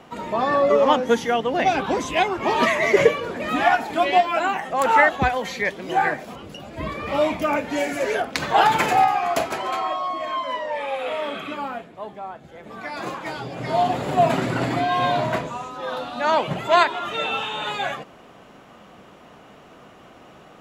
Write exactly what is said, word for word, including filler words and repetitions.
Oh, I'm gonna push you all the way. Yeah, push everybody. Yes, come on. Oh, chair fight. Oh shit. I'm yeah. here. Oh god damn it. Oh god damn it. Oh god. Oh god damn it. Look out, look out, look out. Oh, no, fuck.